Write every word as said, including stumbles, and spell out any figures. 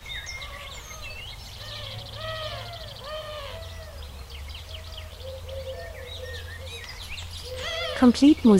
Complete music.